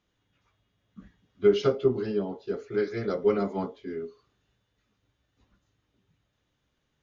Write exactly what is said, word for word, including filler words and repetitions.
De Chateaubriand qui a flairé la bonne aventure.